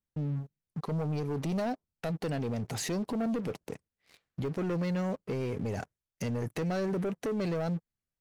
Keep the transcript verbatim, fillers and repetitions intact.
como mi rutina, tanto en alimentación como en deporte. Yo por lo menos, eh, mira, en el tema del deporte me levanto,